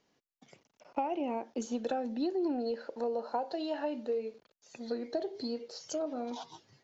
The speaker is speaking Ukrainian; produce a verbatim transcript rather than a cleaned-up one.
Харя зібрав білий міх волохатої гайди, витер під з чола.